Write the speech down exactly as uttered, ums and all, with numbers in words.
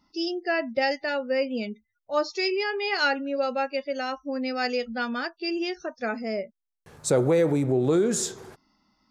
चीन का delta variant Australia में आलमी वबा के खिलाफ होने वाले इक़दामात के लिए खतरा है. So where we will lose